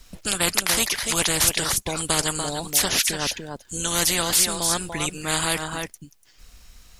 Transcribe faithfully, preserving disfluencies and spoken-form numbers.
Im Zweiten Weltkrieg wurde es durch Bombardement zerstört, nur die Ossenmauern blieben erhalten.